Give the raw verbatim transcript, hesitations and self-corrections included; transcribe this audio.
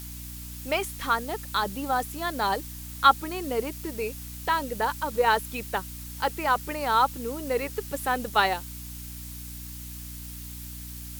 ਮੈਂ ਸਥਾਨਕ ਆਦਿਵਾਸੀਆਂ ਨਾਲ ਆਪਣੇ ਨਰਿਤ ਦੇ ਢੰਗ ਦਾ ਅਭਿਆਸ ਕੀਤਾ ਅਤੇ ਆਪਣੇ ਆਪ ਨੂੰ ਨਰਿਤ ਪਸੰਦ ਪਾਇਆ।